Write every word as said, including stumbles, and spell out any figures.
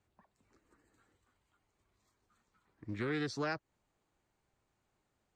Enjoy this lap.